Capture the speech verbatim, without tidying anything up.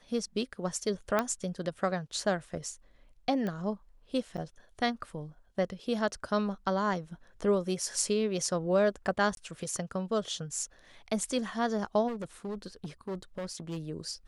His beak was still thrust into the frog's surface, and now he felt thankful that he had come alive through this series of world catastrophes and convulsions, and still had all the food he could possibly use.